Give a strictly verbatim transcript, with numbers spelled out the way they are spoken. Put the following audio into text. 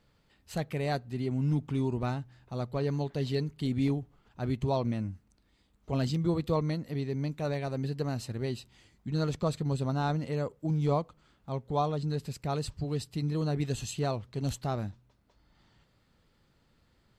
S'ha creat, diríem, un nucli urbà a la qual hi ha molta gent que hi viu habitualment. Quan la gent viu habitualment, evidentment, cada vegada més et demana serveis. I una de les coses que ens demanaven era un lloc al qual la gent d'aquestes cales pogués tindre una vida social, que no estava.